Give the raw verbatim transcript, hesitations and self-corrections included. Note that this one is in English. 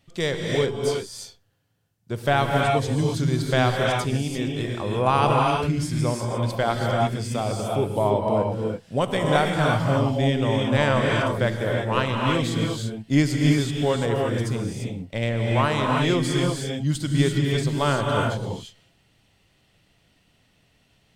at what the Falcons, what's new to this Falcons team, and a lot of new pieces on, on this Falcons defense side of the football. But one thing that I've kind of honed in on now is the fact that Ryan Nielsen is a defensive coordinator for this team. And Ryan Nielsen used to be a defensive line coach.